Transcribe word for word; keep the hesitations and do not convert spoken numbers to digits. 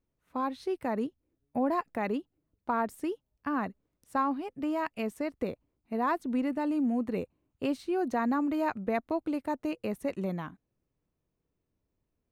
ᱯᱷᱟᱨᱥᱤ ᱠᱟᱹᱨᱤ, ᱚᱲᱟᱜ ᱠᱟᱹᱨᱤ, ᱯᱟᱹᱨᱥᱤ ᱟᱨ ᱥᱟᱣᱦᱮᱫ ᱨᱮᱭᱟᱜ ᱮᱥᱮᱨᱛᱮ ᱨᱟᱡᱽᱵᱤᱨᱟᱹᱫᱟᱹᱞᱤ ᱢᱩᱫᱽᱨᱮ ᱮᱥᱤᱭᱚ ᱡᱟᱱᱟᱢ ᱨᱮᱭᱟᱜ ᱵᱮᱯᱚᱠ ᱞᱮᱠᱟᱛᱮ ᱮᱥᱮᱫ ᱞᱮᱱᱟ ᱾